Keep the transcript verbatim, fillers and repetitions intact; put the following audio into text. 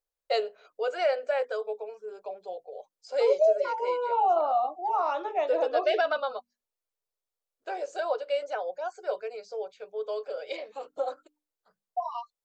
嗯，我之前在德国公司工作过，所以就是也可以聊一下。哇，那感觉很多。对对对，没没没没。对，所以我就跟你讲，我刚刚是不是有跟你说我全部都可以？哇！